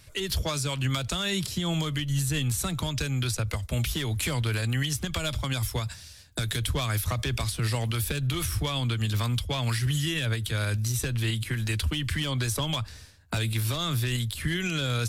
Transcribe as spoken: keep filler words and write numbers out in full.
Et trois heures du matin et qui ont mobilisé une cinquantaine de sapeurs-pompiers au cœur de la nuit. Ce n'est pas la première fois que Thouars est frappé par ce genre de fait. Deux fois en deux mille vingt-trois, en juillet avec dix-sept véhicules détruits, puis en décembre avec vingt véhicules.